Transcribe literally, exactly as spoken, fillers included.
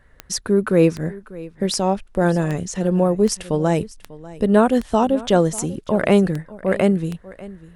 grew graver. Her soft brown eyes had a more wistful light, but not a thought of jealousy or anger or envy.